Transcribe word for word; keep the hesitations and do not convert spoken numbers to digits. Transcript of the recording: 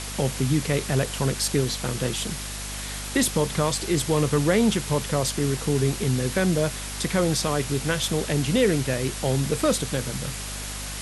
of the U K Electronic Skills Foundation. This podcast is one of a range of podcasts we're recording in November to coincide with National Engineering Day on the first of November.